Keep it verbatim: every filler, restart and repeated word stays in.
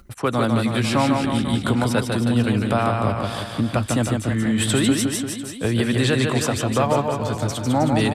fois dans la musique de chambre, il, il commence à tenir une part, une partie un peu plus solide. Euh, il y avait déjà des concerts baroques pour cet instrument, mais